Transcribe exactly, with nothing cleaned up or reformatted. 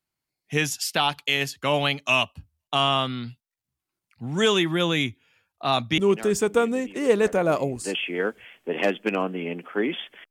his stock is going up. Um, really, really uh, being noté cette année et elle est à la hausse. This year that has been on the increase.